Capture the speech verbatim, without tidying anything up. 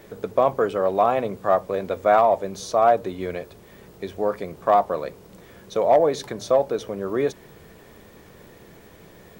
that the bumpers are aligning properly and the valve inside the unit is working properly. So always consult this when you're re